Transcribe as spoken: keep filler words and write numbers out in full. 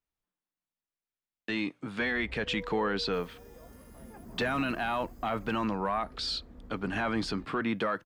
The very catchy chorus of down and out, I've been on the rocks. I've been having some pretty dark